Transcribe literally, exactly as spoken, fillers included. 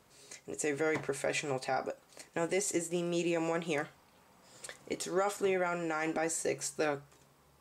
And it's a very professional tablet. Now this is the medium one here. It's roughly around nine by six. The